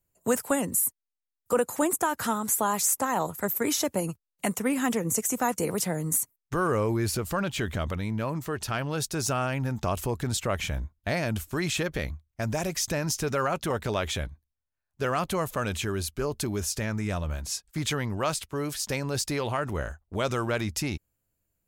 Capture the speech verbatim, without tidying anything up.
with Quince. Go to quince.com slash style for free shipping and three sixty-five day returns. Burrow is a furniture company known for timeless design and thoughtful construction, and free shipping, and that extends to their outdoor collection. Their outdoor furniture is built to withstand the elements, featuring rust-proof stainless steel hardware, weather-ready teak.